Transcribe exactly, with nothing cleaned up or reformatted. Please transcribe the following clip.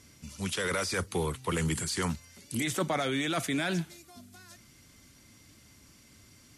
Muchas gracias por, por la invitación. ¿Listo para vivir la final?